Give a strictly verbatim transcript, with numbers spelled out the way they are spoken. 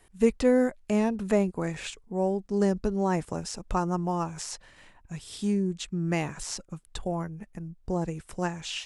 Victor and Vanquished rolled limp and lifeless upon the moss, a huge mass of torn and bloody flesh.